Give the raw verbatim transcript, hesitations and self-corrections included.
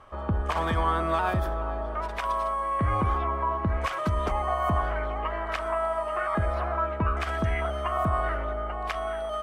Only one life.